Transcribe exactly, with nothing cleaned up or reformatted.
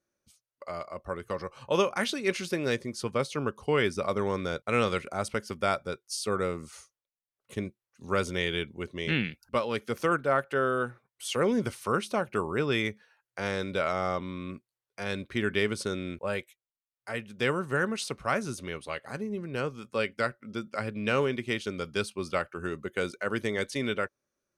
uh, a part of the cultural. Although, actually, interestingly, I think Sylvester McCoy is the other one that, I don't know, there's aspects of that that sort of can resonated with me. Mm. But like the third Doctor, certainly the first Doctor, really, and um and Peter Davison, like I they were very much surprises to me. I was like, I didn't even know that like Doctor that I had no indication that this was Doctor Who, because everything I'd seen in Doctor